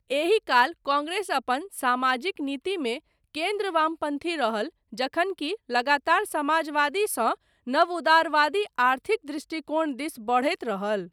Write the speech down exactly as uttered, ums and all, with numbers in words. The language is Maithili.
एहि काल कांग्रेस अपन सामाजिक नीतिमे केन्द्र वामपन्थी रहल जखन कि लगातार समाजवादीसँ नवउदारवादी आर्थिक दृष्टिकोण दिस बढ़ैत रहल।